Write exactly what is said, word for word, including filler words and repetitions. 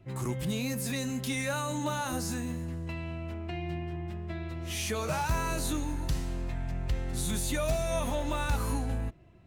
крупні дзвінкі алмази. Щоразу з усього маху